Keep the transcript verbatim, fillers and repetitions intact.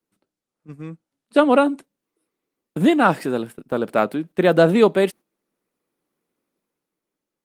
Τζα Μοράντ δεν άρχισε τα λεπτά του. τριάντα δύο πέρυσι.